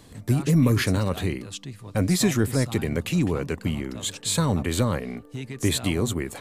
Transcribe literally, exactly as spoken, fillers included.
the emotionality. And this is reflected in the keyword that we use, sound design. This deals with